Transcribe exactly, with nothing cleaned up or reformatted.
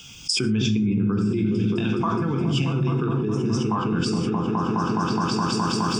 Eastern Michigan University and partner with Canada for Business Partners.